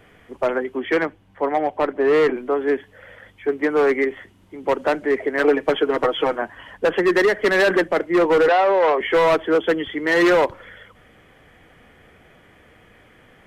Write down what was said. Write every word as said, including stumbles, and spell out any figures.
para las discusiones formamos parte de él, entonces yo entiendo de que es importante generarle el espacio a otra persona. La Secretaría General del Partido Colorado, yo hace dos años y medio